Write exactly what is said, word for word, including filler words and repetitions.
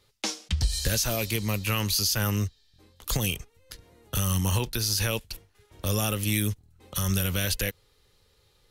That's how I get my drums to sound clean. Um, I hope this has helped a lot of you um, that have asked that